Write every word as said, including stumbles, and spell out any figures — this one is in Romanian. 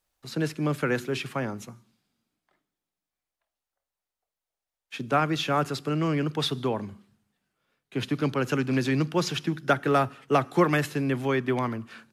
O să ne schimbăm ferestrele și faianța. Și David și alții spun, nu, eu nu pot să dorm. Că știu că Împărăția lui Dumnezeu, eu nu pot să știu dacă la, la cor mai este nevoie de oameni.